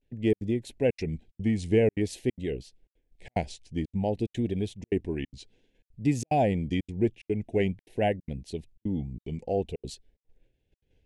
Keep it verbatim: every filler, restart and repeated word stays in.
give the expression to these various figures, cast these multitudinous draperies, design these rich and quaint fragments of tombs and altars.